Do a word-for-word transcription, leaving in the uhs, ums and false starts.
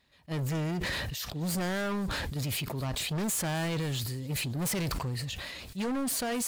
de exclusão, de dificuldades financeiras, de, enfim, de uma série de coisas. E eu não sei se